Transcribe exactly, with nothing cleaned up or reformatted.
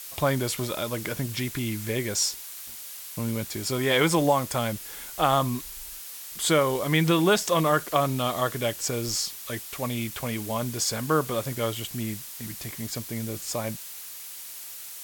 playing this was uh, like I think G P Vegas when we went to. So yeah, it was a long time. Um, so I mean, the list on Arc on uh, Archidect says like twenty twenty-one December, but I think that was just me maybe taking something in the side